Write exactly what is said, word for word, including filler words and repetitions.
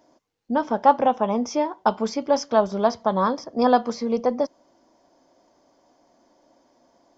No fa cap referència a possibles clàusules penals ni a la possibilitat de